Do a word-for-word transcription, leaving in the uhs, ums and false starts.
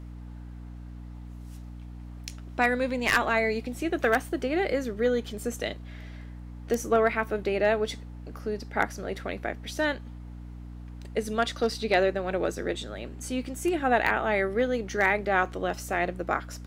By removing the outlier, you can see that the rest of the data is really consistent. This lower half of data, which includes approximately twenty-five percent, is much closer together than what it was originally. So you can see how that outlier really dragged out the left side of the box